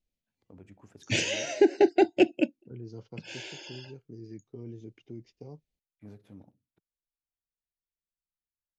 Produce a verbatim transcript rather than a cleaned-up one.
Ah bah, du coup, faites ce que vous voulez. Les infrastructures, tu veux dire, les écoles, les hôpitaux, et cetera. Exactement.